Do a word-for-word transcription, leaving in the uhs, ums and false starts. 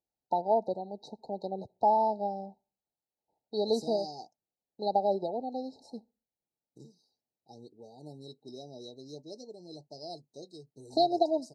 pagó, pero muchos como que no les paga. Y yo le dije, sea, ¿me la pagáis de buena? Le dije, sí. A mí, bueno, a mí el culiado me había pedido plata, pero me las pagaba al toque. Pero sí, a mí también.